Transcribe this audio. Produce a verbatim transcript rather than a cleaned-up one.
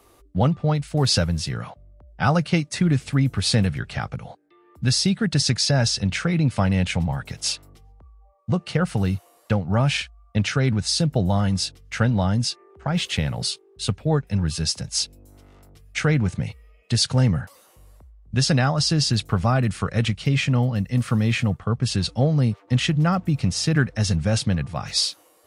one point four seven zero. Allocate two to three percent of your capital. The secret to success in trading financial markets. Look carefully, don't rush, and trade with simple lines, trend lines, price channels, support and resistance. Trade with me. Disclaimer. This analysis is provided for educational and informational purposes only and should not be considered as investment advice.